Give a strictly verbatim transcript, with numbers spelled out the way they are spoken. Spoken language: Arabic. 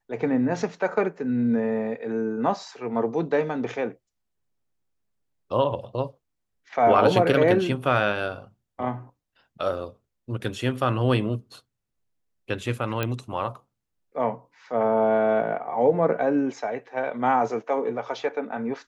لكن الناس افتكرت ان النصر مربوط دايما بخالد. اه اه. وعلشان فعمر كده ما كانش قال ينفع. اه. آه ما كانش ينفع ان هو يموت. ما كانش ينفع ان هو يموت في معركة. اه فعمر قال ساعتها: ما عزلته الا خشية ان